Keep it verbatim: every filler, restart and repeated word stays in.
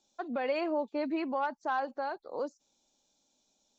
बहुत बड़े होके भी बहुत साल तक उस